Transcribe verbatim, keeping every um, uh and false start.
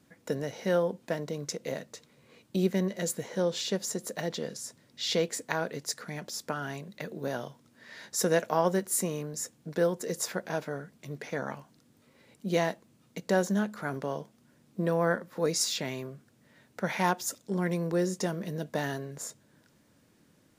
than the hill bending to it, even as the hill shifts its edges, shakes out its cramped spine at will, so that all that seems builds its forever in peril. Yet it does not crumble, nor voice shame, perhaps learning wisdom in the bends,